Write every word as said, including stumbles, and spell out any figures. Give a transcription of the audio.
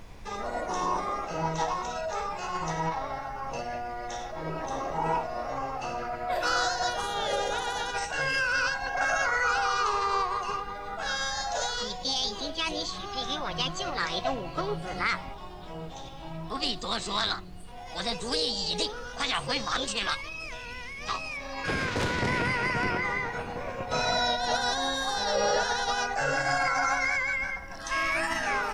舅老爷的五公子了，不必多说了，我的主意已定，快点回房去吧。走。